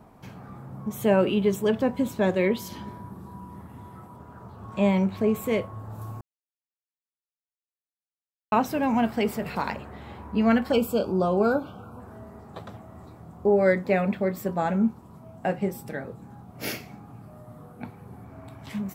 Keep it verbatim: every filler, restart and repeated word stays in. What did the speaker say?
So you just lift up his feathers and place it. You also don't want to place it high. You want to place it lower or down towards the bottom of his throat.